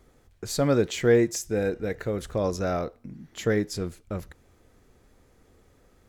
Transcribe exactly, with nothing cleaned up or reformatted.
some of the traits that, that Coach calls out, traits of, of